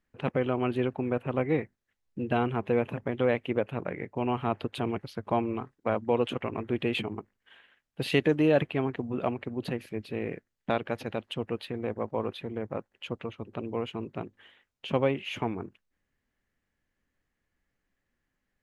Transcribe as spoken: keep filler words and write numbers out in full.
ব্যথা পাইলেও আমার যেরকম ব্যথা লাগে, ডান হাতে ব্যথা পাইলেও একই ব্যথা লাগে। কোনো হাত হচ্ছে আমার কাছে কম না বা বড় ছোট না, দুইটাই সমান। তো সেটা দিয়ে আর কি আমাকে বু- আমাকে বুঝাইছে যে তার কাছে তার ছোট ছেলে বা বড় ছেলে বা ছোট সন্তান বড় সন্তান সবাই সমান।